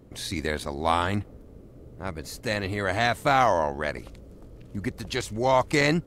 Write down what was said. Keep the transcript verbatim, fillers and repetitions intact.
See, there's a line. I've been standing here a half hour already. You get to just walk in?